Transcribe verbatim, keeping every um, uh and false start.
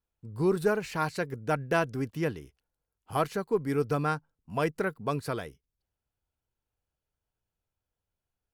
गुर्जर शासक दड्डा द्वितीयले हर्षको विरुद्धमा मैत्रक वंशलाई